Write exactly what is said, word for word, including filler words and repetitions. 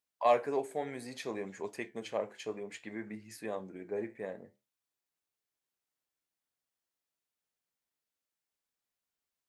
Arkada o fon müziği çalıyormuş, o tekno şarkı çalıyormuş gibi bir his uyandırıyor. Garip yani.